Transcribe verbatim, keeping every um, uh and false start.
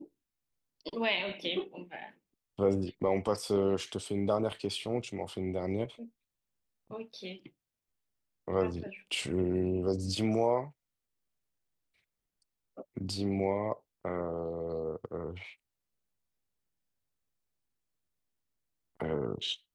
Ouais, ok. Bon, bah, Vas-y, bah on passe, euh, je te fais une dernière question, tu m'en fais une dernière. ok. À toi, Vas-y, je- tu, vas-y, dis-moi, dis-moi, euh, euh, euh,